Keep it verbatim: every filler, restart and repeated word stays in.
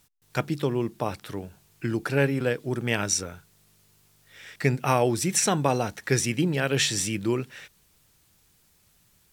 Capitolul patru. Lucrările urmează. Când a auzit Sambalat că zidim iarăși zidul,